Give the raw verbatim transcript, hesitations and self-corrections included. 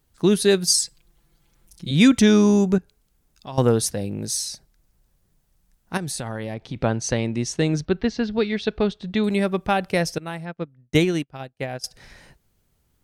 exclusives, YouTube, all those things. I'm sorry I keep on saying these things, but this is what you're supposed to do when you have a podcast, and I have a daily podcast